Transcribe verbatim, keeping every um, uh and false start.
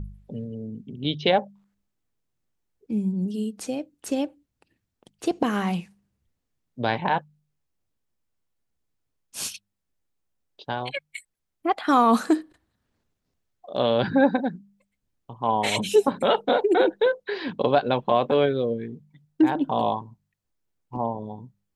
Ừm, ghi chép. Ừ, ghi chép chép chép bài. Bài hát. Sao? Hát hò. Ờ. Hò. Ủa bạn làm khó tôi rồi. Hát hò. Hò.